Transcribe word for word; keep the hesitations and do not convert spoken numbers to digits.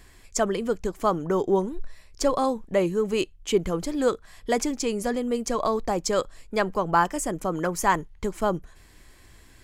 Trong lĩnh vực thực phẩm, đồ uống, Châu Âu đầy hương vị, truyền thống chất lượng là chương trình do Liên minh châu Âu tài trợ nhằm quảng bá các sản phẩm nông sản, thực phẩm